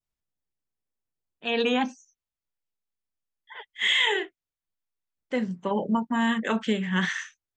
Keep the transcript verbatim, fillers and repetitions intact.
เอเลียนเต็มโต๊ะมากๆโอเคค่ะ